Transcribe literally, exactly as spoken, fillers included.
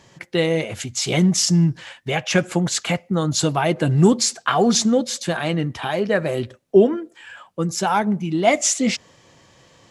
Effizienzen, Wertschöpfungsketten und so weiter nutzt, ausnutzt für einen Teil der Welt um und sagen, die letzte